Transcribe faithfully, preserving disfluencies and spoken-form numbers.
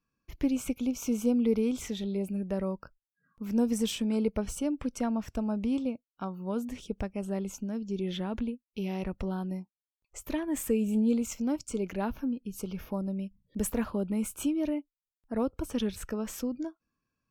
Пересекли всю землю рельсы железных дорог. Вновь зашумели по всем путям автомобили, а в воздухе показались вновь дирижабли и аэропланы. Страны соединились вновь телеграфами и телефонами, быстроходные стимеры, род пассажирского судна.